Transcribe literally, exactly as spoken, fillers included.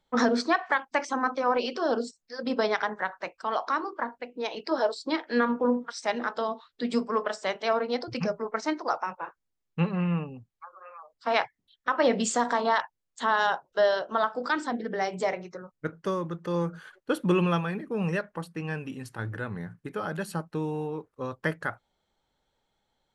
Harusnya praktek sama teori itu harus lebih banyakkan praktek. Kalau kamu prakteknya itu harusnya enam puluh persen atau tujuh puluh persen, teorinya itu tiga puluh persen tuh nggak apa-apa. Mm-mm. Kayak apa ya, bisa kayak melakukan sambil belajar gitu loh. Betul, betul. Terus belum lama ini aku ngeliat postingan di Instagram ya, itu ada satu uh, T K.